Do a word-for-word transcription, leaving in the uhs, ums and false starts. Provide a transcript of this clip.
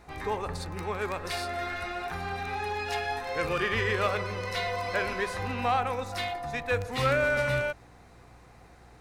todas nuevas, que morirían en mis manos si te fueras.